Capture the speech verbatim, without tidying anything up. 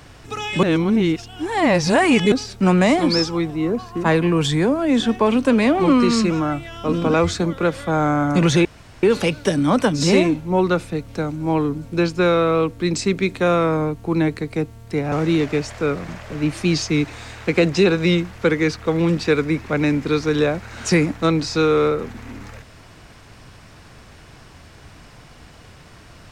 Bonic. É, já hi dius, només? Només vuit dies, sí. Fa il·lusió i suposo també un... Moltíssima. El Palau sempre fa... Il·lusió i efecte, no, també? Sí, molt d'efecte, molt. Des del principi que conec aquest teatre i aquest edifici, aquest jardí, perquè és com un jardí quan entres allà, sí. Doncs... Eh,